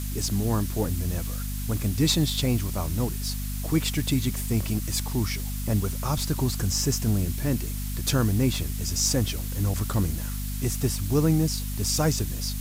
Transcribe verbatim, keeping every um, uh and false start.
is more important than ever. When conditions change without notice, quick strategic thinking is crucial, and with obstacles consistently impending, determination is essential in overcoming them. It's this willingness, decisiveness,